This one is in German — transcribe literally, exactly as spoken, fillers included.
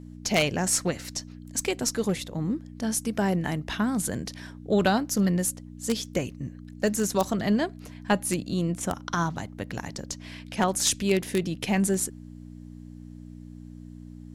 Taylor Swift. Es geht das Gerücht um, dass die beiden ein Paar sind oder zumindest sich daten. Letztes Wochenende hat sie ihn zur Arbeit begleitet. Kelce spielt für die Kansas